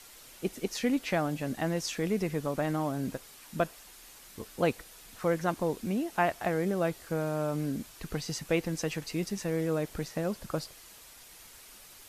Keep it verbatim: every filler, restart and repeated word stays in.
it's it's really challenging and it's really difficult, I know. And but like, for example, me, I, I really like um, to participate in such activities. I really like pre-sales because